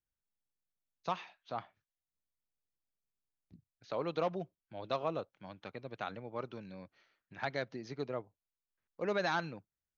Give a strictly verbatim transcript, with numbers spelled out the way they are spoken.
صح صح. بس اقول له اضربه، ما هو ده غلط، ما هو انت كده بتعلمه برضو انه ان حاجه بتاذيك اضربه. قول له ابعد عنه.